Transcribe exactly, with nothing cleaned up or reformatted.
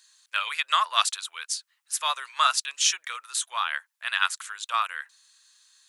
No, he had not lost his wits. His father must and should go to the squire and ask for his daughter.